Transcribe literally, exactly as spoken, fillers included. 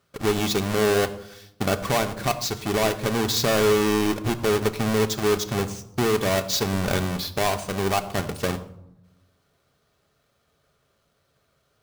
we're using more, you know, prime cuts, if you like, and also people are looking more towards kind of raw diets and, and bath and all that kind of thing.